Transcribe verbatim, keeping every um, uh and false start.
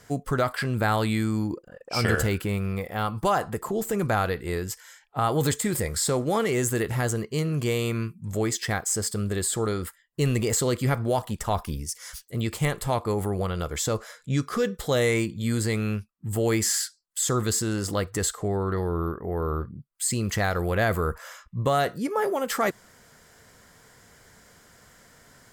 production value undertaking. Sure. Um, but the cool thing about it is, uh, well, there's two things. So one is that it has an in-game voice chat system that is sort of in the game. So like you have walkie-talkies and you can't talk over one another. So you could play using voice services like Discord or or Steam Chat or whatever, but you might want to try